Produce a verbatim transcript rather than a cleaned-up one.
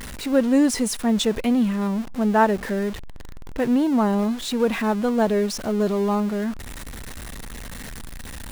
She would lose his friendship anyhow, when that occurred, but meanwhile she would have the letters a little longer.